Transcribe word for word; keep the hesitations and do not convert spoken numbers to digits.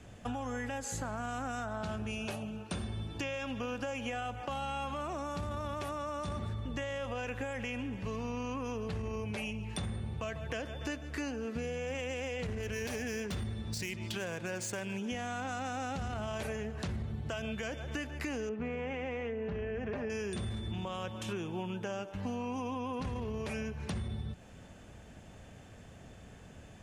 முள்ள சாமி தேம்புதையா பாவம் தேவர்களின் பூமி பட்டத்துக்கு வேறு சிற்றரசன் யாரு தங்கத்துக்கு வேறு மாற்று உண்டா கூறு